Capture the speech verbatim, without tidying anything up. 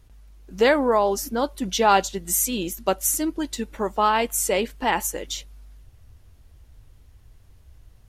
Their role is not to judge the deceased but simply to provide safe passage.